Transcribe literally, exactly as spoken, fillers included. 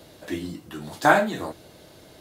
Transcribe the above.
pays de montagne,